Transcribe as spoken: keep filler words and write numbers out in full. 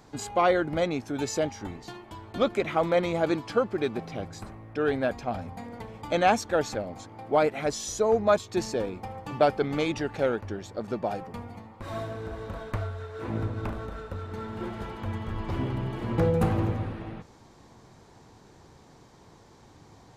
inspired many through the centuries. Look at how many have interpreted the text during that time, and ask ourselves why it has so much to say about the major characters of the Bible.